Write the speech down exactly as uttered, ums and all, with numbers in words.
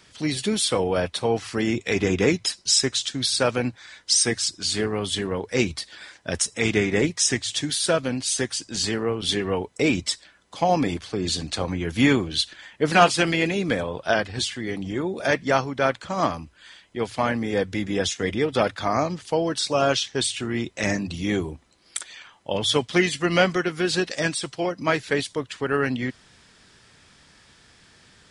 please do so at toll-free eight eight eight, six two seven, six zero zero eight. That's eight eight eight, six two seven, six zero zero eight. Call me, please, and tell me your views. If not, send me an email at historyinu at yahoo dot com. You'll find me at bbsradio.com forward slash history and you. Also, please remember to visit and support my Facebook, Twitter, and YouTube.